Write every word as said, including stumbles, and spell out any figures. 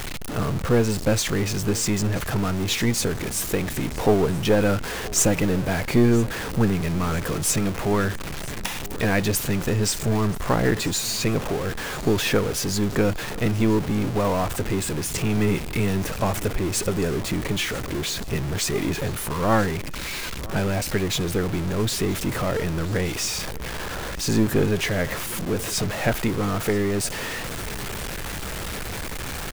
Um, Perez's best races this season have come on these street circuits. Think the pole in Jeddah, second in Baku, winning in Monaco and Singapore. And I just think that his form prior to Singapore will show at Suzuka, and he will be well off the pace of his teammate and off the pace of the other two constructors in Mercedes and Ferrari. My last prediction is there will be no safety car in the race. Suzuka is a track with some hefty runoff areas.